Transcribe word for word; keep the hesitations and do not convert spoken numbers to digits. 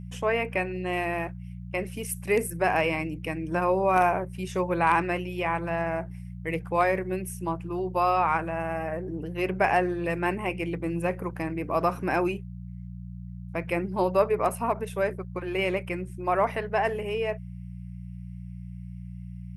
شوية كان كان في ستريس بقى، يعني كان اللي هو في شغل عملي على requirements مطلوبة، على غير بقى المنهج اللي بنذاكره كان بيبقى ضخم قوي. فكان الموضوع بيبقى صعب شوية في الكلية، لكن في مراحل بقى اللي هي